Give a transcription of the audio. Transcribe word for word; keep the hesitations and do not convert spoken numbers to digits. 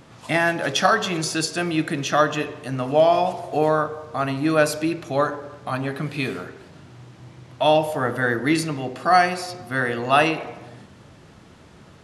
And a charging system, you can charge it in the wall or on a U S B port on your computer. All for a very reasonable price, very light,